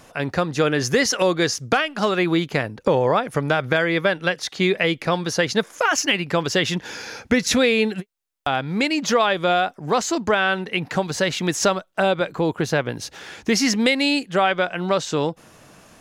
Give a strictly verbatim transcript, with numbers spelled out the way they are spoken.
And come join us this August bank holiday weekend. All right, from that very event, let's cue a conversation, a fascinating conversation between uh, Mini driver Russell Brand in conversation with some Urbit called Chris Evans. This is Mini driver and Russell